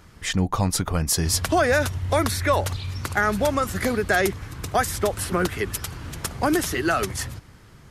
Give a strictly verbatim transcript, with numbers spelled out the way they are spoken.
consequences. Hiya, I'm Scott, and one month ago today, I stopped smoking. I miss it loads.